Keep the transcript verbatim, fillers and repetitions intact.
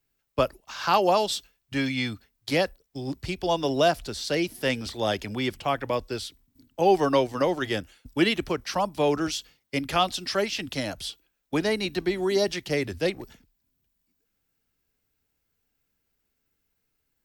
But how else do you get people on the left to say things like, and we have talked about this over and over and over again, we need to put Trump voters in concentration camps when they need to be re-educated. They